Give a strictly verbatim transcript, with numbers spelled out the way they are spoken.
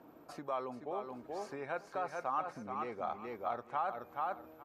वालों को सेहत का साथ मिलेगा, अर्थात अर्थात